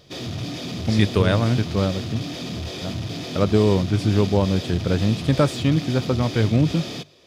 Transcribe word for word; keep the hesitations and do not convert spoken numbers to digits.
Citou ela, né? Citou ela aqui. Ela deu, desejou boa noite aí pra gente. Quem tá assistindo, quiser fazer uma pergunta,